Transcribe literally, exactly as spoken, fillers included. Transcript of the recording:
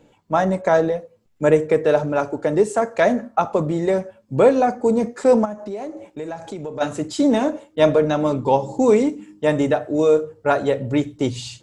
manakala mereka telah melakukan desakan apabila berlakunya kematian lelaki berbangsa Cina yang bernama Goh Hui yang didakwa rakyat British.